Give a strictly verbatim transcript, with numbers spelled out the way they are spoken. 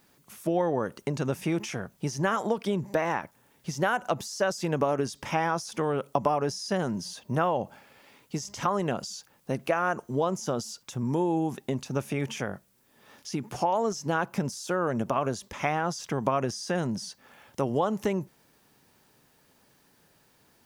forward into the future. He's not looking back. He's not obsessing about his past or about his sins. No, he's telling us that God wants us to move into the future. See, Paul is not concerned about his past or about his sins. The one thing